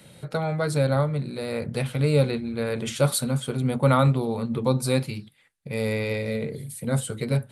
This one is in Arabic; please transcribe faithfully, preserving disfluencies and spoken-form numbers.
طبعا بقى زي العوامل الداخلية لل- للشخص نفسه، لازم يكون عنده انضباط ذاتي آه، في نفسه كده.